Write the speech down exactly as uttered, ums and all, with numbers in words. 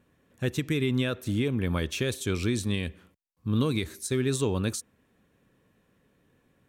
а теперь и неотъемлемой частью жизни многих цивилизованных стран.